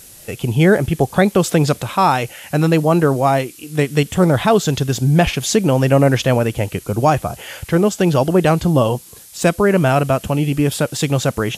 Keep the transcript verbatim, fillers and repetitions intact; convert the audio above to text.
they can hear, and people crank those things up to high, and then they wonder why they, they turn their house into this mesh of signal, and they don't understand why they can't get good Wi-Fi. Turn those things all the way down to low, separate them out, about twenty decibels of se- signal separation,